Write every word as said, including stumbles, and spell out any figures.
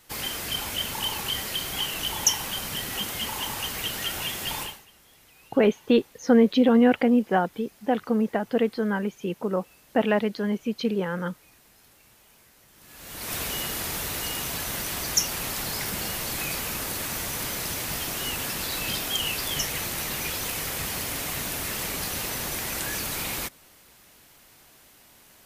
Questi sono i gironi organizzati dal Comitato Regionale Siculo per la Regione Siciliana.